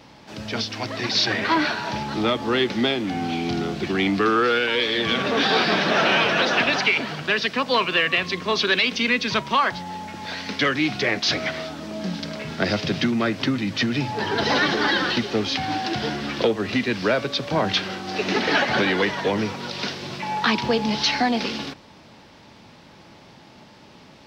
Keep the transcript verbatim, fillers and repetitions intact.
Just what they say. Uh. The brave men of the Green Beret. Mister Nitsky, there's a couple over there dancing closer than eighteen inches apart. Dirty dancing. I have to do my duty, Judy. Keep those overheated rabbits apart. Will you wait for me? I'd wait an eternity.